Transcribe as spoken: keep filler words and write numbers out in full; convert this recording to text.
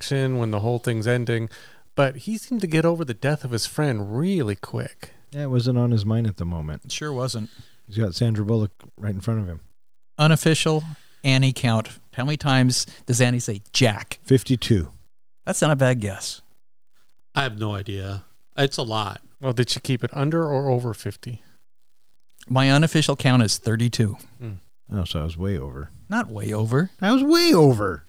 reaction when the whole thing's ending, but he seemed to get over the death of his friend really quick. Yeah, it wasn't on his mind at the moment. It sure wasn't. He's got Sandra Bullock right in front of him. Unofficial Annie count. How many times does Annie say Jack? fifty-two. That's not a bad guess. I have no idea. It's a lot. Well, did she keep it under or over fifty? My unofficial count is thirty-two. Mm. Oh, so I was way over. Not way over. I was way over.